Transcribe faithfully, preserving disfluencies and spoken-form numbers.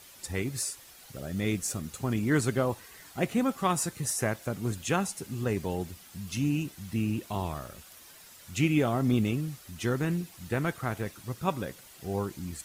tapes that I made some twenty years ago, I came across a cassette that was just labeled G D R. G D R meaning German Democratic Republic, or East